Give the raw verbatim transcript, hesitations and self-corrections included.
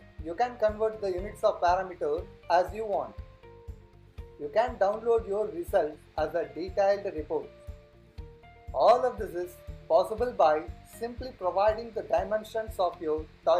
You can convert the units of parameter as you want. You can download your results as a detailed report. All of this is possible by simply providing the dimensions of your toilet